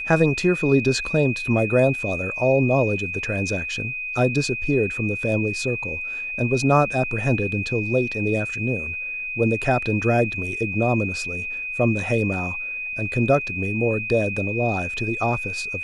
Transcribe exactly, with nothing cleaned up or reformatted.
Having tearfully disclaimed to my grandfather all knowledge of the transaction, I disappeared from the family circle, and was not apprehended until late in the afternoon, when the captain dragged me ignominiously from the haymow and conducted me more dead than alive to the office of